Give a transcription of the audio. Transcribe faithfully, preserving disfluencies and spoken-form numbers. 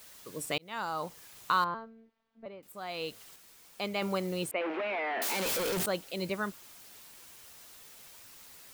will say no. Um, but it's like, and then when we say where, and it, it's like in a different